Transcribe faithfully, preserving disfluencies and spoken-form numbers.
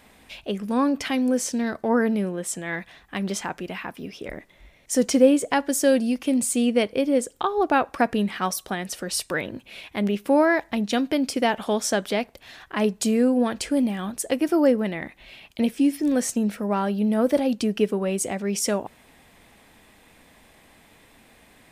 a long-time listener or a new listener, I'm just happy to have you here. So today's episode, you can see that it is all about prepping houseplants for spring. And before I jump into that whole subject, I do want to announce a giveaway winner. And if you've been listening for a while, you know that I do giveaways every so